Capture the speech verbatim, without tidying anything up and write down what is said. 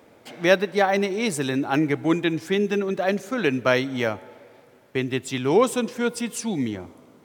werdet ihr eine Eselin angebunden finden und ein Füllen bei ihr. Bindet sie los und führt sie zu mir.